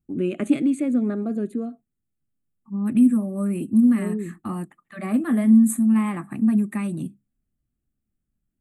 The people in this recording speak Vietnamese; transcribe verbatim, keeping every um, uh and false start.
Về à, chị đã đi xe giường nằm bao giờ chưa? Ờ, đi rồi nhưng mà Ừ. ờ, từ đấy mà lên Sơn La là khoảng bao nhiêu cây nhỉ?